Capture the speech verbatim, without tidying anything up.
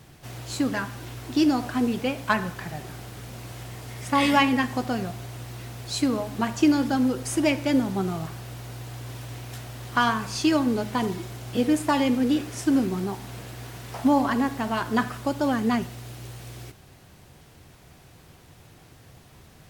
主が義の神であるからだ。幸いなことよ、主を待ち望むすべての者は。ああ、シオンの民、エルサレムに住む者、もうあなたは泣くことはない。